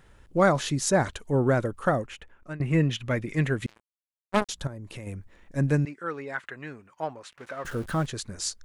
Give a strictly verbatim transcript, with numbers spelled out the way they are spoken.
while she sat, or rather crouched, unhinged by the interview. Lunchtime came, and then the early afternoon, almost without her consciousness.